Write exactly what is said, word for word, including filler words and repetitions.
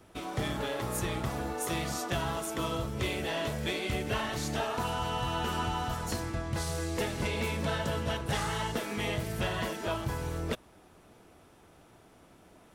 Überzeugt, es ist das, was in der Bibel steht. Der Himmel und der